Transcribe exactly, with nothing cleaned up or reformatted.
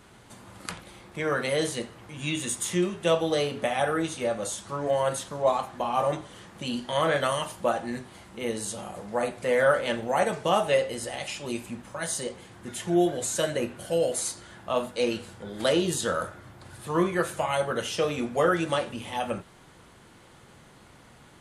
Here it is. It uses two double A batteries. You have a screw-on, screw-off bottom. The on and off button is uh, right there, and right above it is actually, if you press it, the tool will send a pulse of a laser through your fiber to show you where you might be having